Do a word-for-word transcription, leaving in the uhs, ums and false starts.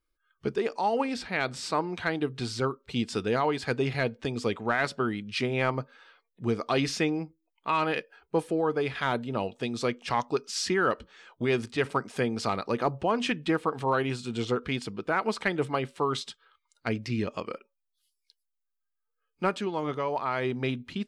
But they always had some kind of dessert pizza. They always had, they had things like raspberry jam with icing on it before they had, you know, things like chocolate syrup with different things on it, like a bunch of different varieties of dessert pizza. But that was kind of my first idea of it. Not too long ago, I made pizza